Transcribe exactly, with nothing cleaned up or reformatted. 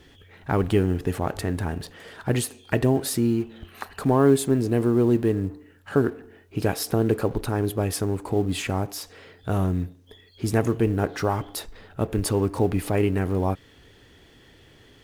I would give them if they fought ten times. I just, I don't see, Kamaru Usman's never really been hurt. He got stunned a couple times by some of Colby's shots. Um, he's never been nut dropped up until the Colby fight. He never lost.